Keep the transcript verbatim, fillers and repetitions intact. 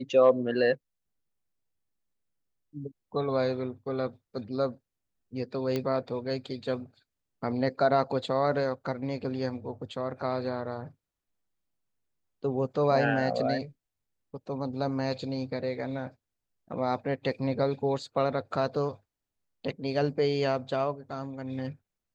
Job मिले। बिल्कुल भाई बिल्कुल। अब मतलब ये तो वही बात हो गई कि जब हमने करा कुछ और है और करने के लिए हमको कुछ और कहा जा रहा है, तो वो तो भाई हाँ मैच भाई। नहीं, वो तो मतलब मैच नहीं करेगा ना। अब आपने टेक्निकल कोर्स पढ़ रखा तो टेक्निकल पे ही आप जाओगे काम करने।